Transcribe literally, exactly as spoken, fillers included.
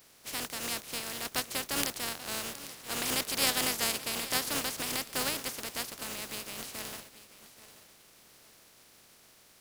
شان کامیاب شي او الله پاک چېرته هم د چا محنت چې دی هغه نه ضایع کوي. نو تاسو هم بس محنت کوئ، داسې به تاسو کامیابېږئ انشاءالله.